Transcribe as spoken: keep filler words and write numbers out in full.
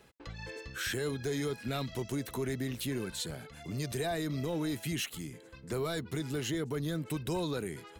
Шеф дает нам попытку реабилитироваться. Внедряем новые фишки. Давай предложи абоненту доллары.